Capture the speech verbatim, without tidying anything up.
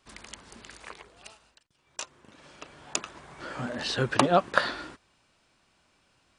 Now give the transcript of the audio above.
Right, let's open it up.